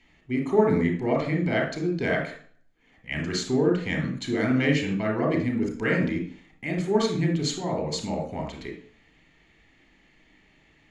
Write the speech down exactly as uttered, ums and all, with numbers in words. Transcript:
We accordingly brought him back to the deck, and restored him to animation by rubbing him with brandy and forcing him to swallow a small quantity.